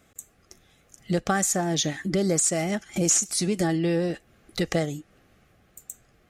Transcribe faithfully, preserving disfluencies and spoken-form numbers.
Le passage Delessert est situé dans le de Paris.